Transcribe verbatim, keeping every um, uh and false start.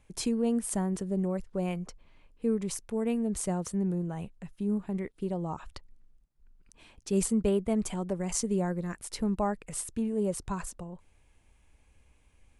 the two-winged sons of the north wind, who were disporting themselves in the moonlight a few hundred feet aloft. Jason bade them tell the rest of the Argonauts to embark as speedily as possible.